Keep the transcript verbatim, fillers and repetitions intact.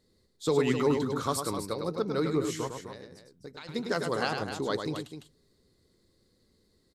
So when you go through customs, don't let them know you have structured heads. Like, I think that's what happened too. I think